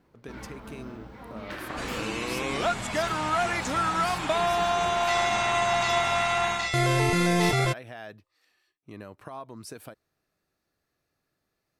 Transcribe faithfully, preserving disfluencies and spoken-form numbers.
I've been taking uh, five Let's get ready to rumble! I had, you know, problems if I